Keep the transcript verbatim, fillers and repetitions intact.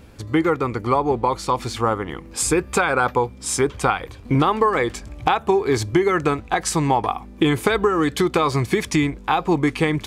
It's bigger than the global box office revenue. Sit tight, Apple, sit tight. Number eight. Apple is bigger than ExxonMobil. In February two thousand fifteen, Apple became